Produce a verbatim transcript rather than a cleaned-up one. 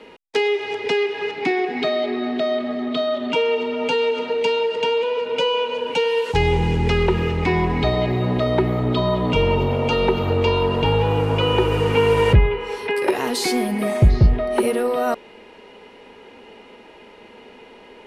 Crashing, hit a wall.